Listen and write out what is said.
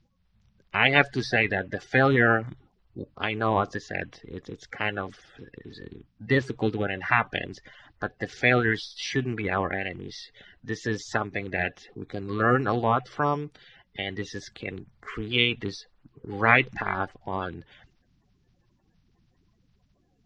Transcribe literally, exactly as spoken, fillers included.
I have to say that the failure, I know, as I said, it, it's kind of difficult when it happens, but the failures shouldn't be our enemies. This is something that we can learn a lot from, and this is can create this right path on